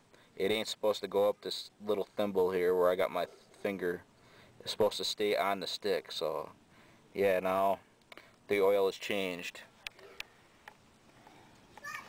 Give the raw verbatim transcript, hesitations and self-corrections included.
It ain't supposed to go up this little thimble here where I got my finger. It's supposed to stay on the stick. So yeah, now the oil is changed.